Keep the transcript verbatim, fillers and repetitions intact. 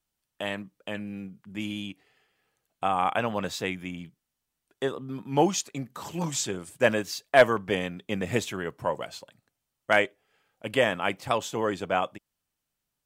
and and the uh, I don't want to say the it, most inclusive than it's ever been in the history of pro wrestling. Right? Again, I tell stories about the